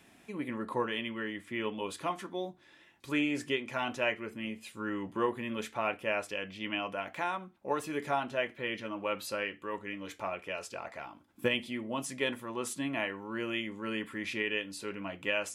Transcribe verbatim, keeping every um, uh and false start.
We can record it anywhere you feel most comfortable. Please get in contact with me through broken english podcast at gmail dot com or through the contact page on the website, broken english podcast dot com. Thank you once again for listening. I really, really appreciate it, and so do my guests.